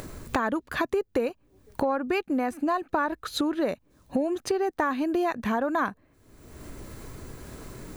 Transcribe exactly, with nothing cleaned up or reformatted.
ᱛᱟᱹᱨᱩᱵᱽ ᱠᱷᱟᱹᱛᱤᱨ ᱛᱮ ᱠᱚᱨᱵᱮᱴ ᱱᱮᱥᱱᱟᱞ ᱯᱟᱨᱠ ᱥᱩᱨ ᱨᱮ ᱦᱳᱢᱥᱴᱮ ᱨᱮ ᱛᱟᱦᱮᱱ ᱨᱮᱭᱟᱜ ᱫᱷᱟᱨᱚᱱᱟ